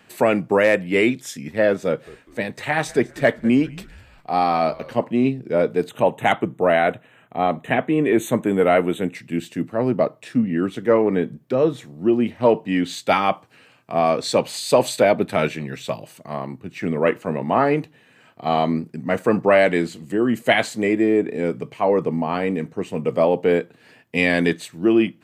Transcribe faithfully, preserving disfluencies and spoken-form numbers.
friend Brad Yates. He has a fantastic technique, uh, a company uh, that's called Tap with Brad. Um, tapping is something that I was introduced to probably about two years ago, and it does really help you stop uh, self, self-sabotaging yourself, um, puts you in the right frame of mind. Um, my friend Brad is very fascinated in the power of the mind and personal development, and it's really